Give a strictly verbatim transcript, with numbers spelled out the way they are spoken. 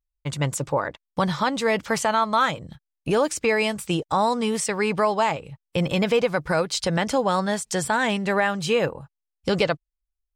management support, one hundred percent online. You'll experience the all-new Cerebral Way, an innovative approach to mental wellness designed around you. You'll get a